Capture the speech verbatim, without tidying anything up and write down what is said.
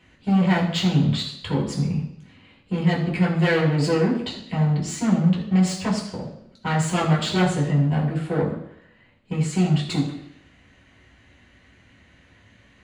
He had changed towards me. He had become very reserved and seemed mistrustful. I saw much less of him than before. He seemed to